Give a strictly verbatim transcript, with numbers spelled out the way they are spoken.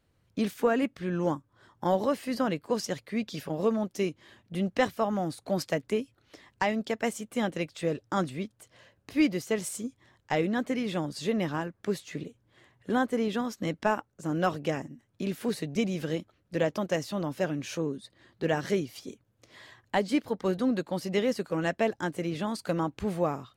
Il faut aller plus loin, en refusant les court-circuits qui font remonter d'une performance constatée à une capacité intellectuelle induite, puis de celle-ci à une intelligence générale postulée. L'intelligence n'est pas un organe, il faut se délivrer de la tentation d'en faire une chose, de la réifier. Hadji propose donc de considérer ce que l'on appelle intelligence comme un pouvoir,